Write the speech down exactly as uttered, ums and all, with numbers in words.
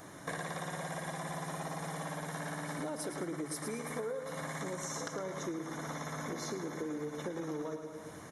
That's a pretty good speed for it. Let's try to, let's see what the turning the light